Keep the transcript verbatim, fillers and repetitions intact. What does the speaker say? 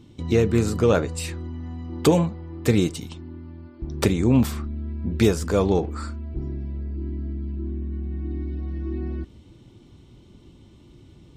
и обезглавить. Том третий. Триумф безголовых.